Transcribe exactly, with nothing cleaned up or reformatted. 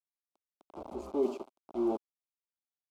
устойчив к его